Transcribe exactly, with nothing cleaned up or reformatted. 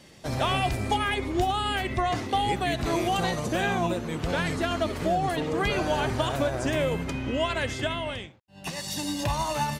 Oh, five wide for a moment through one and two. Back down to four and three wide off of two. What a showing.